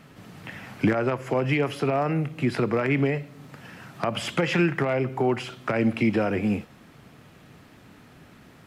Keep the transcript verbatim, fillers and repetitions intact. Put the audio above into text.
लिहाजा फौजी अफसरान की सरबराही में अब स्पेशल ट्रायल कोर्ट्स कायम की जा रही हैं।